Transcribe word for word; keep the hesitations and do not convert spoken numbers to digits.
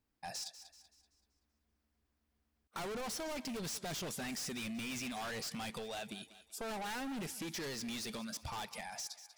I would also like to give a special thanks to the amazing artist Michael Levy for allowing me to feature his music on this podcast.